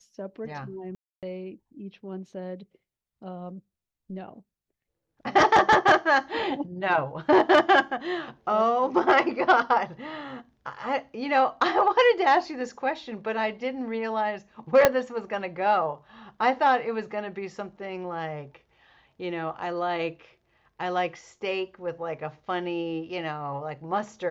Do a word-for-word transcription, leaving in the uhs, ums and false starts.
separate yeah. time. They each one said, um, no. No. Oh my God. I, you know, I wanted to ask you this question, but I didn't realize where this was going to go. I thought it was going to be something like, you know, I like, I like steak with like a funny, you know, like mustard